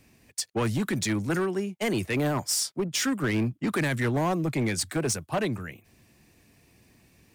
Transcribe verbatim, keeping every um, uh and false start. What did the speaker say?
Well, you can do literally anything else. With TruGreen, you can have your lawn looking as good as a putting green.